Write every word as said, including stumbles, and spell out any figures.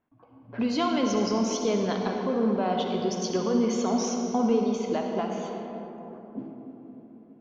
Plusieurs maisons anciennes à colombages et de style Renaissance embellissent la place.